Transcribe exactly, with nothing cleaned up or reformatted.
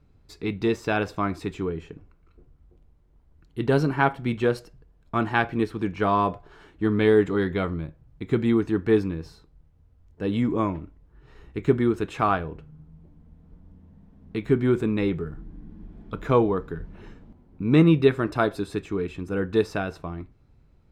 a dissatisfying situation. It doesn't have to be just unhappiness with your job, your marriage, or your government. It could be with your business that you own. It could be with a child. It could be with a neighbor, a coworker. Many different types of situations that are dissatisfying.